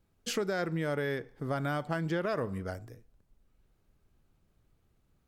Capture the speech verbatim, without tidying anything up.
رو در میاره و نه پنجره رو میبنده.